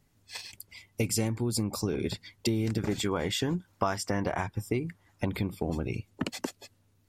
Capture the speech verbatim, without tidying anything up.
Examples include de-individuation, bystander apathy, and conformity.